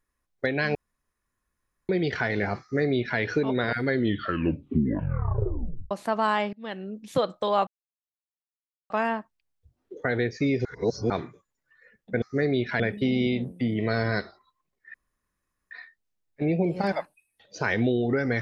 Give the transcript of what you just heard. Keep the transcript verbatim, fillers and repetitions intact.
ไปนั่งไม่มีใครเลยครับไม่มีใครขึ้นมาไม่มีใครรบกวนสบายเหมือนส่วนตัวว่า privacy สูงครับเป็นไม่มีใครอะไรที่ดีมากอันนี้คุณฝ้ายแบบสายมูด้วยไหม